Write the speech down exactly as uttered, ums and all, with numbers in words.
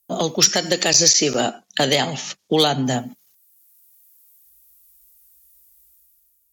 al costat de casa seva, a Delft, Holanda.